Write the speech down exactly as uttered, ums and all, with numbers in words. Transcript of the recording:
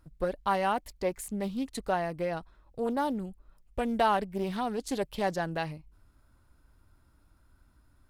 ਉੱਪਰ ਆਯਾਤ ਟੈਕਸ ਨਹੀਂ ਚੁਕਾਇਆ ਗਿਆ, ਉਨ੍ਹਾਂ ਨੂੰ ਭੰਡਾਰ ਗ੍ਰਹਿਆਂ ਵਿੱਚ ਰੱਖਿਆ ਜਾਂਦਾ ਹੈ।